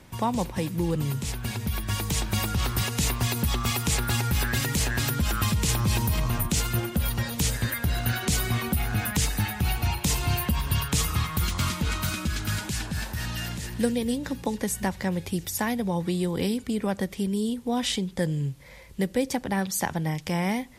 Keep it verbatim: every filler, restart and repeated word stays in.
ប៉ម្ភៃបួនលោកអ្នកនាងកំពុងតែស្ដាប់កម្មវិធីផ្សាយរបស់ វី អូ เอ ពីរដ្ឋធានី Washington នៅពេលចាប់ផ្ដើមសវនាការ